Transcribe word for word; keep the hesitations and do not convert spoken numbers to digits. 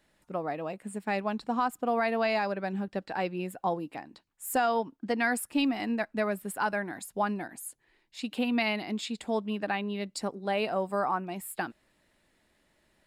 right away, because if I had went to the hospital right away, I would have been hooked up to I Vs all weekend. So the nurse came in. There, there was this other nurse, one nurse. She came in and she told me that I needed to lay over on my stomach.